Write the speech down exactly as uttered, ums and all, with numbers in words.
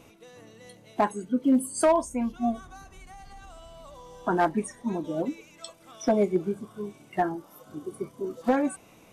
that is looking so simple on our beautiful model. This one is a beautiful gown, a beautiful, very